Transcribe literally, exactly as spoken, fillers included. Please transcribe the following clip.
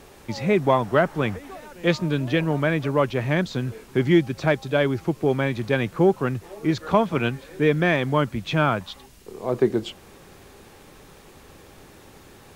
his head while grappling. Essendon General Manager Roger Hampson, who viewed the tape today with Football Manager Danny Corcoran, is confident their man won't be charged. I think it's